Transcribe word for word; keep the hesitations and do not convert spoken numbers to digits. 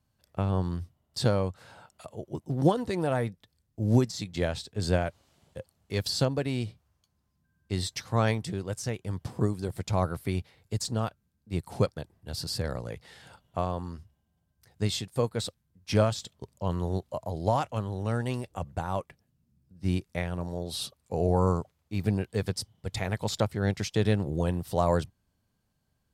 Um, so uh, one thing that I would suggest is that if somebody is trying to, let's say, improve their photography, it's not the equipment necessarily. Um, they should focus just on a lot on learning about the animals, or even if it's botanical stuff you're interested in, when flowers